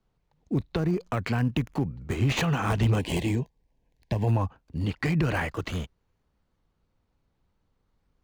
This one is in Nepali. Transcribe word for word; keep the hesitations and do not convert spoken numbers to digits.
उत्तरी अटलान्टिकको भीषण आँधीमा घेरियो तब म निकै डराएको थिएँ।